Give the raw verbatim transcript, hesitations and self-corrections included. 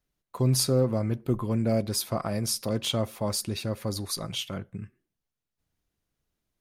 Kunze war Mitbegründer des Vereins Deutscher Forstlicher Versuchsanstalten.